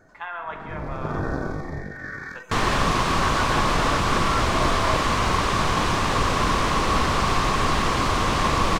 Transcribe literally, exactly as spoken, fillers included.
kind of like you have a...